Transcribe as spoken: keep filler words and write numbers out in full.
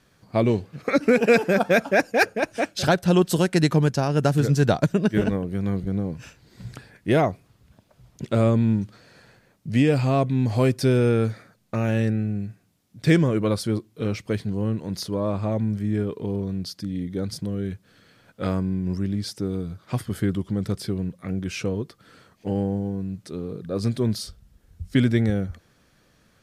Hallo. Schreibt Hallo zurück in die Kommentare, dafür ja, sind sie da. Genau, genau, genau. Ja, ähm, wir haben heute ein Thema, über das wir äh, sprechen wollen. Und zwar haben wir uns die ganz neu ähm, releaste Haftbefehl-Dokumentation angeschaut. Und äh, da sind uns viele Dinge